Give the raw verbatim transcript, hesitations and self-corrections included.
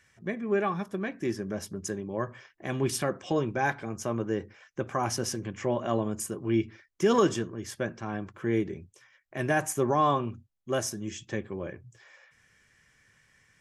maybe we don't have to make these investments anymore. And we start pulling back on some of the, the process and control elements that we diligently spent time creating. And that's the wrong lesson you should take away.